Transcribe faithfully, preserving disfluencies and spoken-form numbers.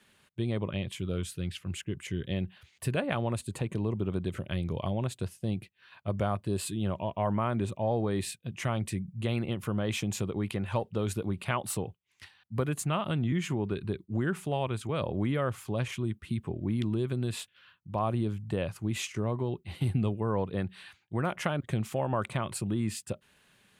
being able to answer those things from Scripture. And today I want us to take a little bit of a different angle. I want us to think about this. You know, our mind is always trying to gain information so that we can help those that we counsel. But it's not unusual that, that we're flawed as well. We are fleshly people. We live in this body of death. We struggle in the world. And we're not trying to conform our counselees to